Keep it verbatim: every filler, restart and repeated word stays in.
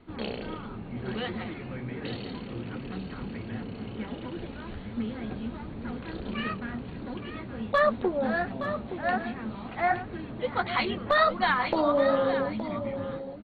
巴布，巴布，呢個睇唔到㗎。